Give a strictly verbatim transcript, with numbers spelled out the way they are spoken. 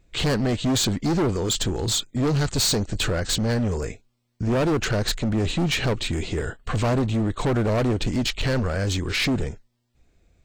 can't make use of either of those tools, you'll have to sync the tracks manually. The audio tracks can be a huge help to you here, provided you recorded audio to each camera as you were shooting.